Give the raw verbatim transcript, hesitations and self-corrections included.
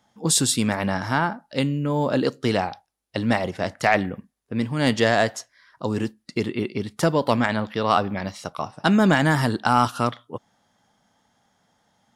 أسسي معناها أنه الاطلاع، المعرفة، التعلم، فمن هنا جاءت أو ارتبط معنى القراءة بمعنى الثقافة. أما معناها الآخر